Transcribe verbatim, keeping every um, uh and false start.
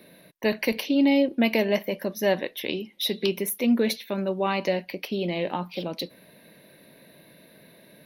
The Kokino Megalithic Observatory should be distinguished from the wider Kokino Archaeological.